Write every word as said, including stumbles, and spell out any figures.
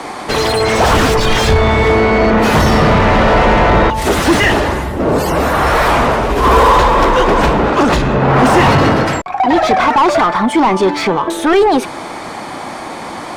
你只派白小棠去拦截赤王，所以你。